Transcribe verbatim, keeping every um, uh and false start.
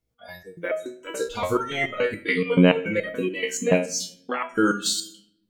I think that's a, that's a tougher game, but I think they can win that. Then they got the Knicks, Nets, Raptors,